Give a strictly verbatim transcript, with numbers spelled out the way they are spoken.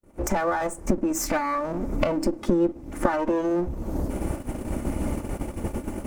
tell us to be strong and to keep fighting